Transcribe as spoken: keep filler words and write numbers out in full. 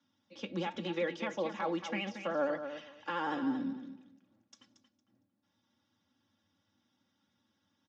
we have to be very careful of how we transfer um,